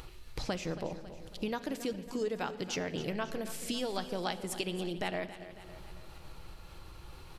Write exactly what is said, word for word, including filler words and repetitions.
pleasurable. You're not going to feel good about the journey. You're not going to feel like your life is getting any better.